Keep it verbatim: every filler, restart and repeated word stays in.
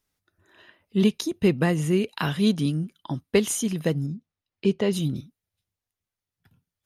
L'équipe est basée à Reading en Pennsylvanie, États-Unis.